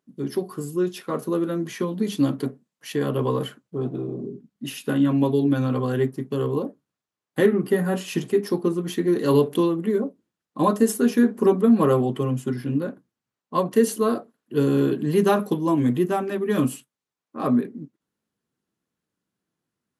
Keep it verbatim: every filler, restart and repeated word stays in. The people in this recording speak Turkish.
Eee, çok hızlı çıkartılabilen bir şey olduğu için artık şey arabalar, eee, içten yanmalı olmayan arabalar, elektrikli arabalar, her ülke, her şirket çok hızlı bir şekilde adapte olabiliyor. Ama Tesla şöyle bir problem var abi otonom sürüşünde. Abi Tesla, eee, lidar kullanmıyor. Lidar ne biliyor musun? Abi